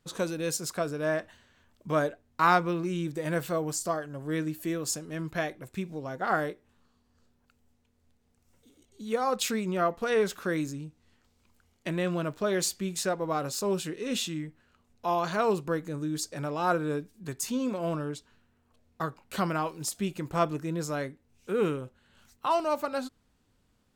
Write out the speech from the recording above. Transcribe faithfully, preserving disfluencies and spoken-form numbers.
it's because of this, it's because of that. But I believe the N F L was starting to really feel some impact of people like, all right, y'all treating y'all players crazy. And then when a player speaks up about a social issue, all hell's breaking loose. And a lot of the, the team owners are coming out and speaking publicly. And it's like, ugh. I don't know if I necessarily